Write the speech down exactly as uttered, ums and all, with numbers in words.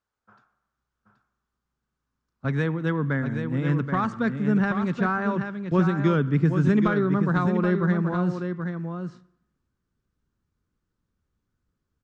Like they were, they were barren, like they were, they and the barren. prospect of them and having a child having a wasn't child good. Because does anybody good, remember how old Abraham was? How old Abraham was?